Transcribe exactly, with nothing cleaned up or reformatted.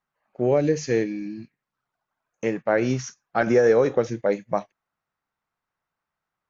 ¿Cuál es el, el país al día de hoy? ¿Cuál es el país más